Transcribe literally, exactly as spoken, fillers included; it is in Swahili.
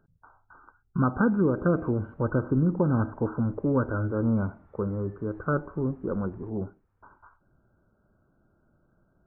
Mapadri watatu watasimikwa na Askofu Mkuu wa Tanzania kwenye wiki ya tatu ya mwezi huu.